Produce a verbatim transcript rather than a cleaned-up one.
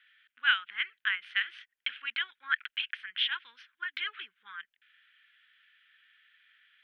Well then, I says, if we don't want the picks and shovels, what do we want?